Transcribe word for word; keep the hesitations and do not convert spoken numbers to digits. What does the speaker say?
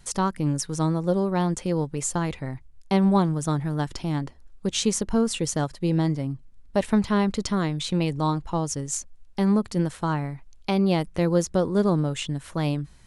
stockings was on the little round table beside her, and one was on her left hand, which she supposed herself to be mending. But from time to time she made long pauses, and looked in the fire, and yet there was but little motion of flame.